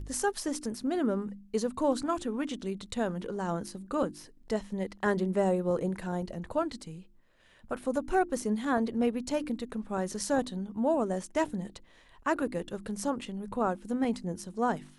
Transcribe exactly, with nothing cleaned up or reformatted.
The subsistence minimum is of course not a rigidly determined allowance of goods, definite and invariable in kind and quantity, but for the purpose in hand it may be taken to comprise a certain, more or less definite, aggregate of consumption required for the maintenance of life.